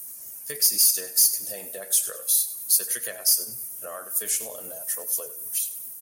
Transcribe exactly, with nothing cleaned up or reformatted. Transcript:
Pixie sticks contain dextrose, citric acid, and artificial and natural flavors.